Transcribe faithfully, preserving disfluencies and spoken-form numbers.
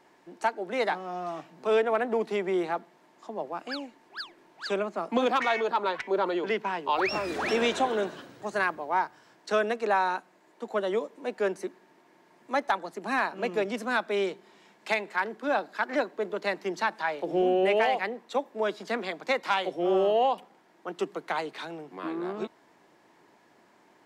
ซักอบรีดอ่ะเพลินวันนั้นดูทีวีครับเขาบอกว่าเอ๊ะเชิญแล้วมือทำอะไรมือทำอะไรมือทำอะไรอยู่รีดผ้าอยู่อ๋อรีดผ้าอยู่ทีวีช่องหนึ่งโฆษณาบอกว่าเชิญนักกีฬาทุกคนอายุไม่เกินสิบไม่ต่ำกว่าสิบห้าไม่เกินยี่สิบห้าปีแข่งขันเพื่อคัดเลือกเป็นตัวแทนทีมชาติไทยในการแข่งขันชกมวยชิงแชมป์แห่งประเทศไทยโอ้โหมันจุดประกายอีกครั้งหนึ่งมาแล้ว